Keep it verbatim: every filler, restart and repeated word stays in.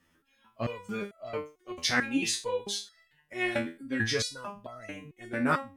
of the of, of Chinese folks, and they're just not buying, and they're not